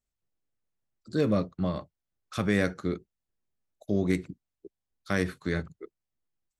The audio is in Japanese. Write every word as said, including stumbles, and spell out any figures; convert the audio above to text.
例えば、まあ、壁役、攻撃、回復役、